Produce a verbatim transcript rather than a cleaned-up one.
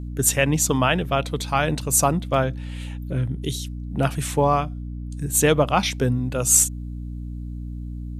bisher nicht so meine, war total interessant, weil äh, ich nach wie vor sehr überrascht bin, dass